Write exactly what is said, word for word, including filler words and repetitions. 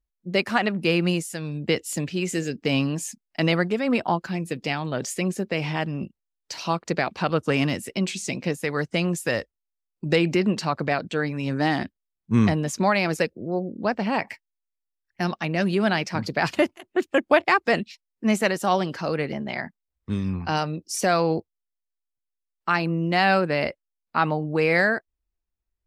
they kind of gave me some bits and pieces of things, and they were giving me all kinds of downloads, things that they hadn't talked about publicly. And it's interesting because they were things that they didn't talk about during the event. Mm. And this morning I was like, well, what the heck? Um, I know you and I talked mm. about it. What happened? And they said it's all encoded in there. Mm. Um, so I know that I'm aware